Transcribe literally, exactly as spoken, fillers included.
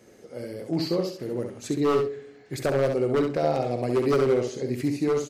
eh, usos, pero bueno, sigue estamos dándole vuelta a la mayoría de los edificios